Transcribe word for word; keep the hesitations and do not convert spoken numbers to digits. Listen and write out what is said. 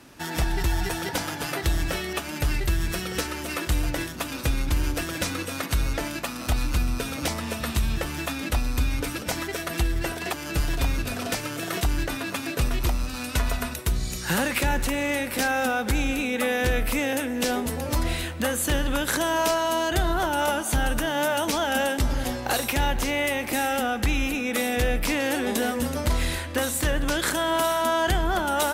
هر کاتێک بیرەکردم دەست بخارە سەردەڵە هەر کاتێک بیرەکردم دەست بخارە